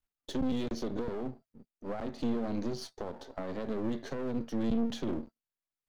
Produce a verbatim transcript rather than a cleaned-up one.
two years ago, right here on this spot, I had a recurrent dream too.